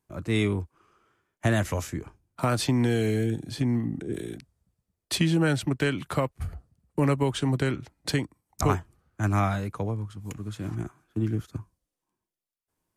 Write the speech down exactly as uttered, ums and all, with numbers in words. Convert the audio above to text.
Og det er jo... Han er en flot fyr. Har han sin, øh, sin øh, tissemandsmodel, kop, underbuksemodel, ting på? Nej, han har ikke cowboybukser på, du kan se ham her. Så de løfter.